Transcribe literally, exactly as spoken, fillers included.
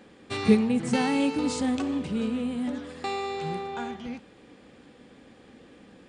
ข้างในใจของฉันเพียง